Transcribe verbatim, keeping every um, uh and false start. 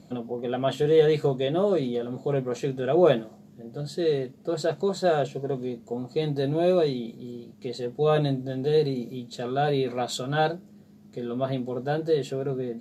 Bueno, porque la mayoría dijo que no y a lo mejor el proyecto era bueno. Entonces, todas esas cosas yo creo que con gente nueva y, y que se puedan entender y, y charlar y razonar, que es lo más importante, yo creo que